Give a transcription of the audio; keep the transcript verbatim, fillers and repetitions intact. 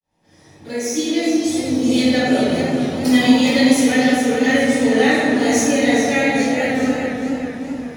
Recibes su vivienda propia, una vivienda que se va a transformar en su hogar como decía la